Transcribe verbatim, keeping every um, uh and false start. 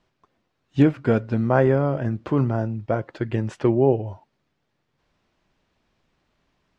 You've got the Meyer and Pullman backed against a wall.